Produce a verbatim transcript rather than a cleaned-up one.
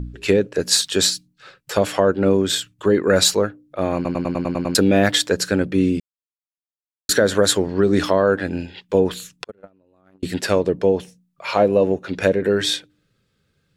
kid that's just tough, hard-nosed, great wrestler. Um, it's a match that's going to be, these guys wrestle really hard and both put it on the line. You can tell they're both high-level competitors.